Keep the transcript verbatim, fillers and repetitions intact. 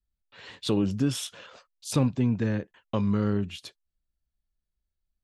So is this something that emerged